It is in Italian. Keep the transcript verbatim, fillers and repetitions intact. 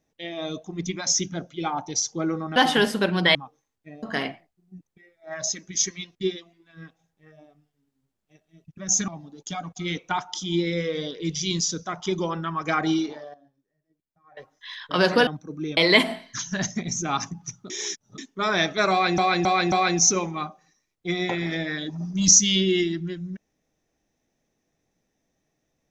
eh, come ti vesti per Pilates, quello non è un Lascialo super modello. problema. Eh, Ok. È semplicemente un... eh, eh, deve essere comodo. È chiaro che tacchi e, e jeans, tacchi e gonna magari eh, Vabbè, è quello un problema. è L. Esatto. Vabbè, però, però, insomma, eh, mi si... mi-